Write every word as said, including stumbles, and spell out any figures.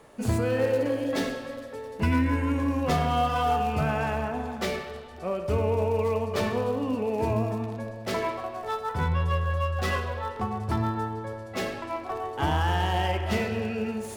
Say you are my adorable one. I can